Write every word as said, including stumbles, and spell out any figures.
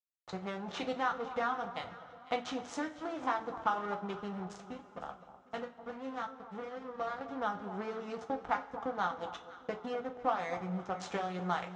To him she did not look down on him, and she certainly had the power of making him speak well, and of bringing out the really large amount of really useful practical knowledge that he had acquired in his Australian life.